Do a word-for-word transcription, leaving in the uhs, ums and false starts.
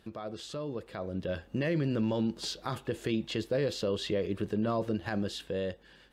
by the solar calendar, naming the months after features they associated with the northern hemisphere